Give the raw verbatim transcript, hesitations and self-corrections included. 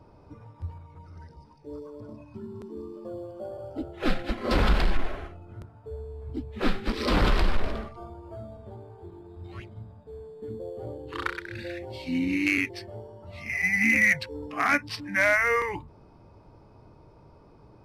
Heat! Heat! But no!